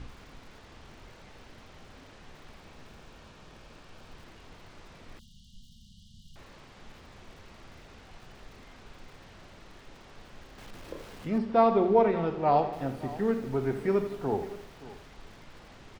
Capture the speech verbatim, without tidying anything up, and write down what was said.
Install the water inlet valve and secure it with a Phillips screw.